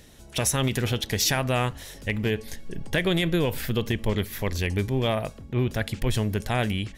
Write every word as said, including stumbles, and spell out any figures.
czasami troszeczkę siada, jakby tego nie było do tej pory w Fordzie, jakby była, był taki poziom detali